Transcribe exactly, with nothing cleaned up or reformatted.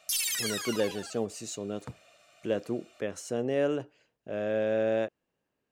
On a toute la gestion aussi sur notre plateau personnel. Euh,